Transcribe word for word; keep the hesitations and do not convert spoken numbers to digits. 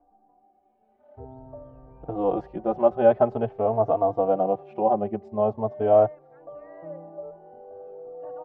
Also es gibt, das Material kannst du nicht für irgendwas anderes verwenden, aber für Strohhalme gibt es neues Material.